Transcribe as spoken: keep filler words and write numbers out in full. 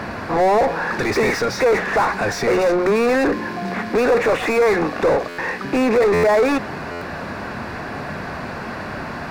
tristeza en el mil ochocientos, y desde ahí